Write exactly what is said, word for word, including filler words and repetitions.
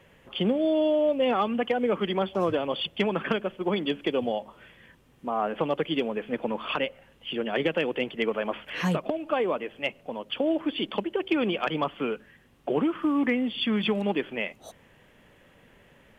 昨日ね、あんだけ雨が降りましたので、あの湿気もなかなかすごいんですけども、まあ、そんな時でもですね、この晴れ、非常にありがたいお天気でございます。はい、さあ今回はですね、この調布市飛田急にありますゴルフ練習場のですね、